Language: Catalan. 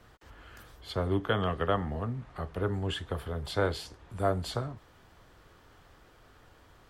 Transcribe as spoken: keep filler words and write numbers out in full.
S'educa en el gran món, aprèn música, francès, dansa.